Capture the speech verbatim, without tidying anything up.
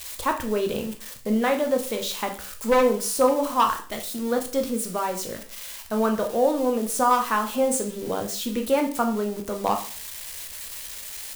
kept waiting, the Knight of the Fish had grown so hot that he lifted his visor, and when the old woman saw how handsome he was, she began fumbling with the lock.